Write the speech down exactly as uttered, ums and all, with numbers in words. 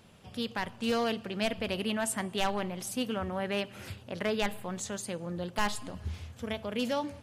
Aquí partió el primer peregrino a Santiago en el siglo noveno, el rey Alfonso segundo el Casto. Su recorrido